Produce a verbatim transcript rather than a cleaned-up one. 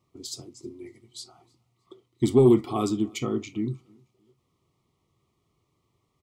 My side's the negative side. Because what would positive charge do?